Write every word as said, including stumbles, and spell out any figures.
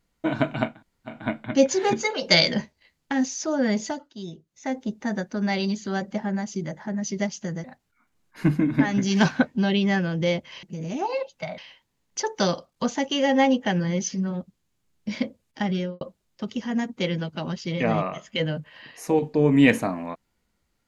別々みたいな。あ、そうだね。さっき、さっきただ隣に座って話だ、話し出しただ感じのノリなので、えー、みたいな。ちょっとお酒が何かの絵師のあれを解き放ってるのかもしれないんでいやすけど、相当みえさんは